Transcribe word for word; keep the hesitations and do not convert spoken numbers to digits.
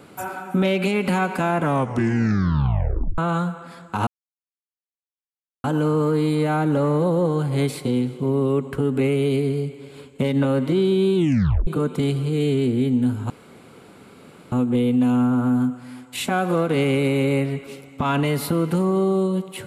মেঘে ঢাকা রবে আলোয় আলো হেসে উঠবে এ নদী গতিহীন হবে না সাগরের পানে শুধু